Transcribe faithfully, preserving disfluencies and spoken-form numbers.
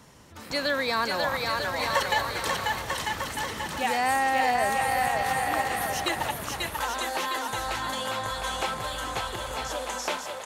Do the Rihanna. Do the Rihanna. Do the Rihanna. Yes. Yes. Yes. Yes. Yes.